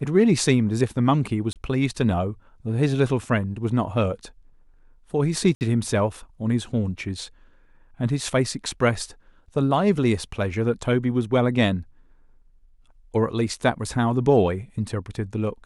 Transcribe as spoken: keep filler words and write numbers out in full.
It really seemed as if the monkey was pleased to know that his little friend was not hurt, for he seated himself on his haunches, and his face expressed the liveliest pleasure that Toby was well again, or at least that was how the boy interpreted the look.